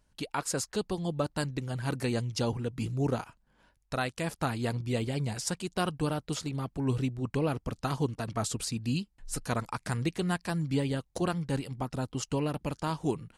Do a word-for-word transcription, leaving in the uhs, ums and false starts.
akses ke pengobatan dengan harga yang jauh lebih murah. Trikafta yang biayanya sekitar dua ratus lima puluh ribu dolar per tahun tanpa subsidi, sekarang akan dikenakan biaya kurang dari empat ratus dolar per tahun